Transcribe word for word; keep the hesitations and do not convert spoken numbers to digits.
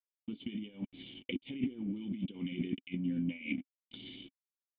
this video, a teddy bear will be donated in your name.